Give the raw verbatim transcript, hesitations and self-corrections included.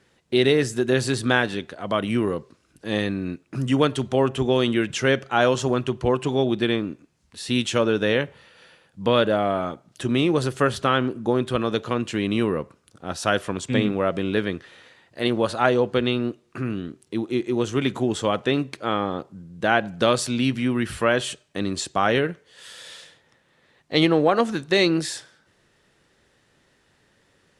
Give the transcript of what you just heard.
It is that there's this magic about Europe. And you went to Portugal in your trip. I also went to Portugal. We didn't see each other there. But uh, to me, it was the first time going to another country in Europe, aside from Spain, mm. where I've been living. And it was eye-opening. it, it, it was really cool. So I think uh, that does leave you refreshed and inspired. And, you know, one of the things